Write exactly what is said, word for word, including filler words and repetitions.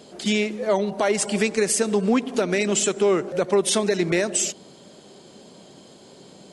que é um país que vem crescendo muito também no setor da produção de alimentos.